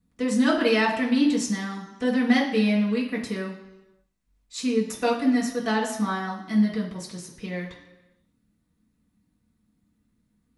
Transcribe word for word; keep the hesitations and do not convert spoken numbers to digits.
There's nobody after me just now, though there might be in a week or two. She had spoken this without a smile, and the dimples disappeared.